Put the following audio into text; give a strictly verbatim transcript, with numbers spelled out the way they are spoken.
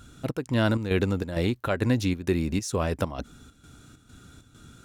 യഥാർത്ഥ ജ്ഞാനം നേടുന്നതിനായി കഠിന ജീവിതരീതി സ്വായത്തമാക്കി.